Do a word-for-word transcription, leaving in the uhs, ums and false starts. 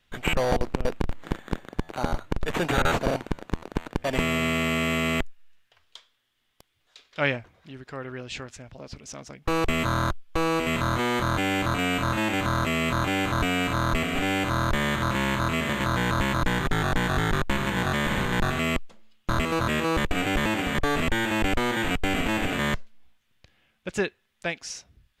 controlled, but uh, it's enjoyable. And it oh yeah, you record a really short sample. That's what it sounds like. That's it. Thanks.